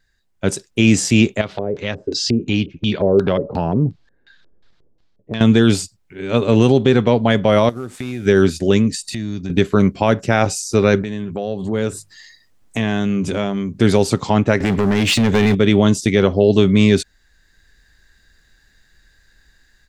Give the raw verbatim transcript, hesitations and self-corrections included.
That's A C F I S C H E R dot com. And there's a, a little bit about my biography. There's links to the different podcasts that I've been involved with. And um, there's also contact information if anybody wants to get a hold of me.